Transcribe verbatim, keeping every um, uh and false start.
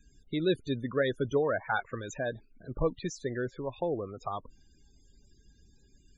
He lifted the grey fedora hat from his head and poked his finger through a hole in the top.